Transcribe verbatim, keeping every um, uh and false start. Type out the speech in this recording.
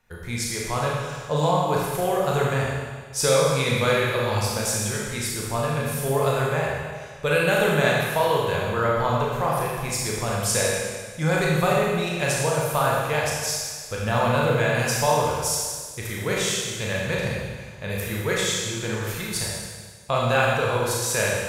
peace be upon him, along with four other men. So he invited Allah's messenger, peace be upon him, and four other men. But another man followed them, whereupon the Prophet, peace be upon him, said, "You have invited me as one of five guests, but now another man has followed us. If you wish, you can admit him, and if you wish, you can refuse him." On that the host said,